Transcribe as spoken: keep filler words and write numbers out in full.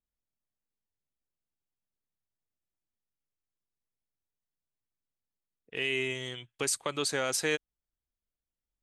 Eh, pues cuando se va a hacer